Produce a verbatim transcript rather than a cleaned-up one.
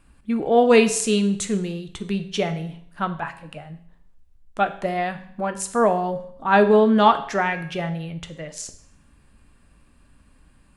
You always seemed to me to be Jenny come back again. But there, once for all, I will not drag Jenny into this.